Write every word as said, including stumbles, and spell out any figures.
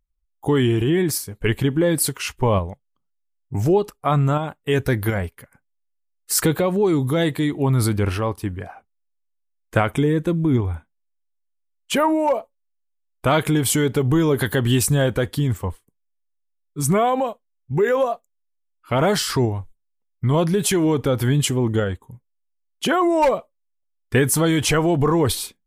кои рельсы прикрепляются к шпалу. Вот она, эта гайка. С каковою гайкой он и задержал тебя. Так ли это было? Чего? Так ли все это было, как объясняет Акинфов? Знамо, было. Хорошо. Ну а для чего ты отвинчивал гайку? Чего? Ты это свое чего брось.